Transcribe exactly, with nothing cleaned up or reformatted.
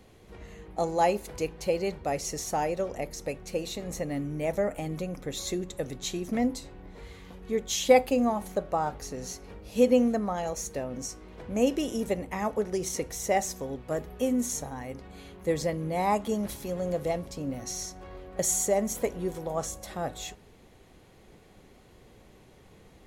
A life dictated by societal expectations and a never-ending pursuit of achievement? You're checking off the boxes, hitting the milestones, maybe even outwardly successful, but inside there's a nagging feeling of emptiness, a sense that you've lost touch.